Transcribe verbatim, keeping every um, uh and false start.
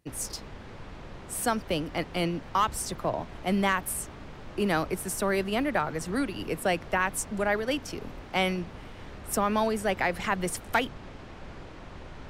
something, an, an obstacle, and that's, you know, it's the story of the underdog. It's Rudy. It's like, that's what I relate to. And so I'm always like, I've had this fight